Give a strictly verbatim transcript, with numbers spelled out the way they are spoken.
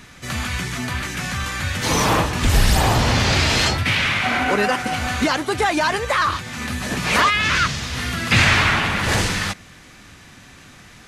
俺だってやるときはやるんだ。